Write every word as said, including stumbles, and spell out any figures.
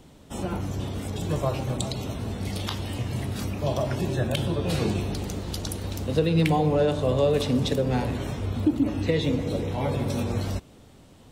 要发生干嘛？哇，这简单做个动作。在这里你盲目的喝喝个亲戚的嘛，太辛苦了。